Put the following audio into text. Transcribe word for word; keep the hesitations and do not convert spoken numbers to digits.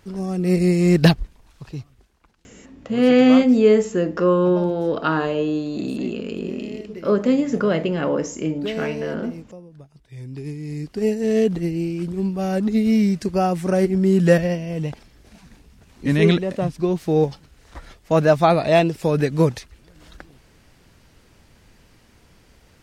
Okay. Ten years ago, I oh ten years ago I think I was in China. In English, let us go for for the Father and for the God.